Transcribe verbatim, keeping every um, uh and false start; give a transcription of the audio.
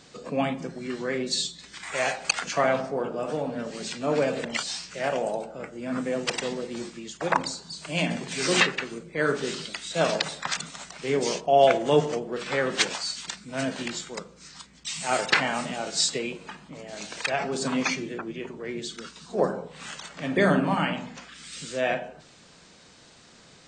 the point that we raised at trial court level, and there was no evidence at all of the unavailability of these witnesses. And if you look at the repair bids themselves, they were all local repair bids. None of these were out of town, out of state, and that was an issue that we did raise with the court. And bear in mind that